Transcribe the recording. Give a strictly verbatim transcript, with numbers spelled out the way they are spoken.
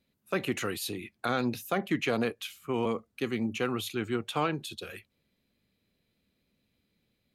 Thank you, Tracy. And thank you, Janet, for giving generously of your time today.